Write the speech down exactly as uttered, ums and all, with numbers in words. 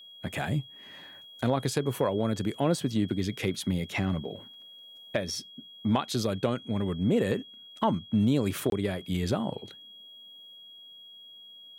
okay? And like I said before, I wanted to be honest with you because it keeps me accountable. As much as I don't want to admit it, I'm nearly forty-eight years old.